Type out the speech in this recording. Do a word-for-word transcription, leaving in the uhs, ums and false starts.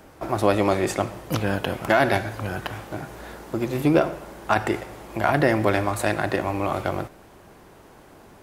masuk wajib masuk Islam? Nggak ada. Nggak ada kan? Nggak ada. Nah, begitu juga adik, nggak ada yang boleh maksain adik memeluk agama.